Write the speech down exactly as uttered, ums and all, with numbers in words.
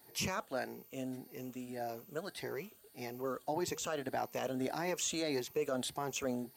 chaplain in, in the uh, military, and we're always excited about that. And the I F C A is big on sponsoring